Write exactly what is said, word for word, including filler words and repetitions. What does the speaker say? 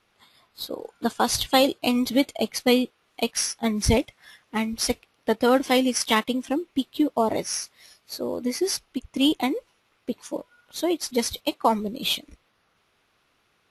So the first file ends with X, Y, X and Z, and sec the third file is starting from P Q R S. So this is P I C three and P I C four. So it's just a combination.